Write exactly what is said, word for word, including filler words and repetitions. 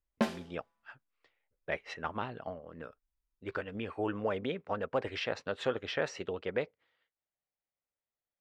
millions. Bien, c'est normal, on a l'économie roule moins bien, puis on n'a pas de richesse. Notre seule richesse, c'est Hydro-Québec.